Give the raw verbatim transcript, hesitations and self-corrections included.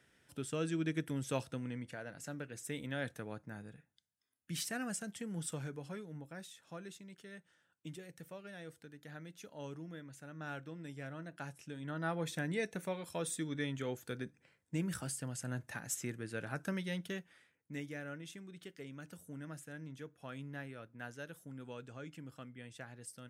و سازی بوده که تو اون ساختمونه میکردن، اصلا به قصه اینا ارتباط نداره. بیشتر مثلا توی مصاحبه های اون موقعش حالش اینه که اینجا اتفاقی نیفتاده که همه چی آرومه، مثلا مردم نگران قتل و اینا نباشن، یه اتفاق خاصی بوده اینجا افتاده، نمیخواسته مثلا تأثیر بذاره. حتی میگن که نگرانیش این بودی که قیمت خونه مثلا اینجا پایین نیاد، نظر خانواده هایی که میخوان بیان شهرستان